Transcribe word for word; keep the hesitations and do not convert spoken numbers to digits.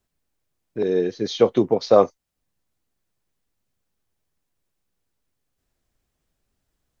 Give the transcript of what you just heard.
C'est c'est surtout pour ça.